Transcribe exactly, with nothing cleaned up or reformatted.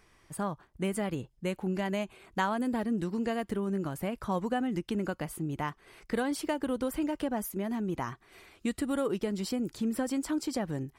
그래서 내 자리, 내 공간에 나와는 다른 누군가가 들어오는 것에 거부감을 느끼는 것 같습니다. 그런 시각으로도 생각해봤으면 합니다. 유튜브로 의견 주신 김서진 청취자분,